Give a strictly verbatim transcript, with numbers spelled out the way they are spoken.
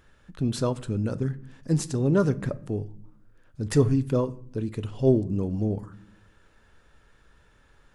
himself to another and still another cupful, until he felt that he could hold no more.